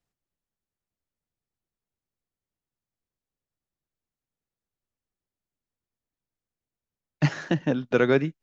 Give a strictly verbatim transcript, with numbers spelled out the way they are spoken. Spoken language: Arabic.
الدرجة دي؟